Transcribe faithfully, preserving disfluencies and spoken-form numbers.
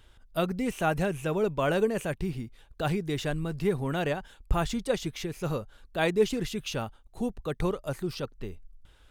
अगदी साध्या जवळ बाळगण्यासाठीही काही देशांमध्ये होणाऱ्या फाशीच्या शिक्षेसह कायदेशीर शिक्षा खूप कठोर असू शकते.